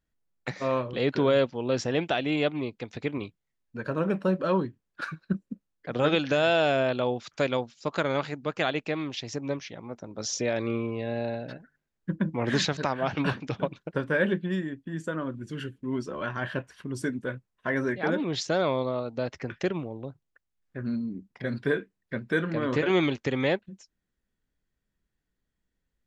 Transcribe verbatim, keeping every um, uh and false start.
اه لقيته اوكي. واقف، والله سلمت عليه يا ابني، كان فاكرني. ده كان راجل طيب قوي. الراجل ده لو فت... لو فكر انا واخد باكر عليه كام مش هيسيبني امشي عامة، بس يعني آه، ما رضيتش افتح معاه الموضوع ده. انت بتهيألي في في سنه ما اديتوش فلوس او اي حاجه، خدت فلوس انت حاجه زي يا كده؟ عم مش سنة والله، ده كان ترم والله. كان كان تر... كان ترم كان وخ... ترم من الترمات.